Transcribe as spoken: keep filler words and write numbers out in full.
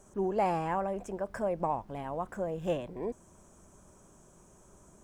รู้แล้วแล้วจริงๆก็เคยบอกแล้วว่าเคยเห็น